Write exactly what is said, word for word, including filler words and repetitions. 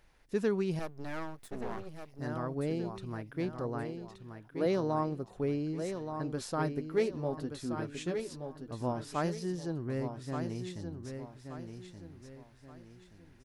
Thither we had now to walk, and our way, to my great delight, lay along the quays, and beside the great multitude of ships of all sizes and rigs and nations.